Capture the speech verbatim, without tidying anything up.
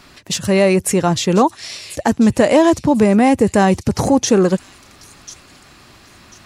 ושל חיי היצירה שלו. את מתארת פה באמת את ההתפתחות של